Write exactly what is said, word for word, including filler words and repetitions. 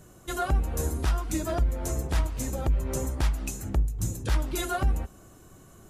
Give up, don't give up, don't give up, don't give up.